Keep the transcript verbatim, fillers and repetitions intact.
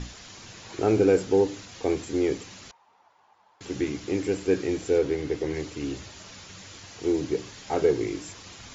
Nonetheless, both continued to be interested in serving the community through the other ways.